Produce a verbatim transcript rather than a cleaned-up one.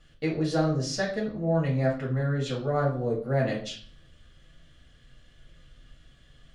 It was on the second morning after Mary's arrival at Greenwich